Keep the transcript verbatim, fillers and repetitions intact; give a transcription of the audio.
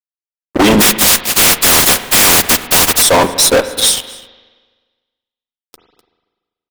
Song sets.